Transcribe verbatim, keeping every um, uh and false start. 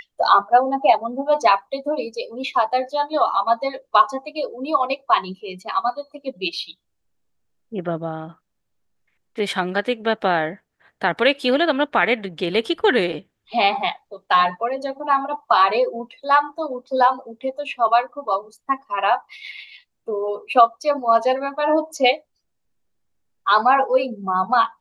তো আমরা ওনাকে এমন ভাবে জাপটে ধরি যে উনি সাঁতার জানলেও আমাদের বাঁচা থেকে উনি অনেক পানি খেয়েছে আমাদের থেকে বেশি। এ বাবা, যে সাংঘাতিক ব্যাপার। তারপরে কি হলো, তোমরা পাড়ে গেলে কি করে? হ্যাঁ হ্যাঁ, তো তারপরে যখন আমরা পাড়ে উঠলাম তো উঠলাম, উঠে তো সবার খুব অবস্থা খারাপ। তো সবচেয়ে মজার ব্যাপার হচ্ছে আমার ওই মামা